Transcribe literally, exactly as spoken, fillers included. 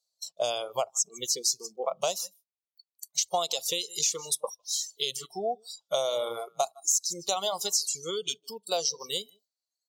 Euh, voilà, c'est mon métier aussi, donc bon, bref. Je prends un café et je fais mon sport. Et du coup, euh, bah, ce qui me permet, en fait, si tu veux, de toute la journée,